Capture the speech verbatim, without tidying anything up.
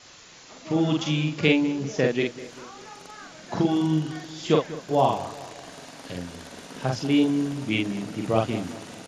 Fuji King Cedric, Khun Syok Wah, and Haslin bin Ibrahim.